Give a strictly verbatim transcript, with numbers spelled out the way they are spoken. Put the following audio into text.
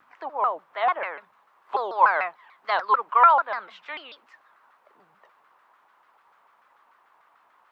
the world better for that little girl down the street.